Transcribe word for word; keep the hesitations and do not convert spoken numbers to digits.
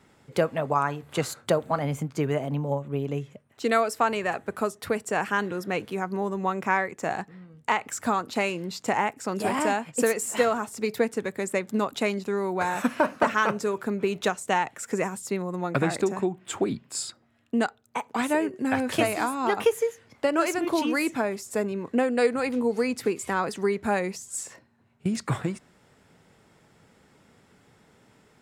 Don't know why, just don't want anything to do with it anymore, really. Do you know what's funny? That because Twitter handles make you have more than one character, mm. X can't change to X on Twitter. Yeah, so it still has to be Twitter because they've not changed the rule where the handle can be just X because it has to be more than one are character. Are they still called tweets? No, X, I don't know X. if kisses, they are. No, kisses. They're not even called reposts anymore. No, no, not even called retweets now. It's reposts. He's got... He's